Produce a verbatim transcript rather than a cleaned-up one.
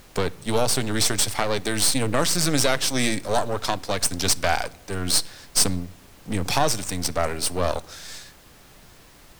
But you also in your research have highlighted there's, you know, narcissism is actually a lot more complex than just bad. There's some, you know, positive things about it as well.